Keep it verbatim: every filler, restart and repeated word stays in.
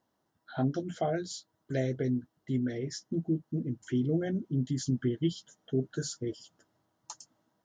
Andernfalls bleiben die meisten guten Empfehlungen in diesem Bericht totes Recht.